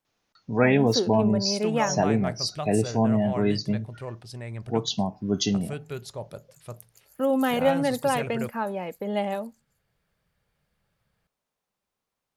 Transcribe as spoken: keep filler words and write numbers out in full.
Ray 'Han was born in Salinas, California and raised in Portsmouth, Virginia. รู้ไหมเรื่องนั้นกลายเป็นข่าวใหญ่ไปแล้ว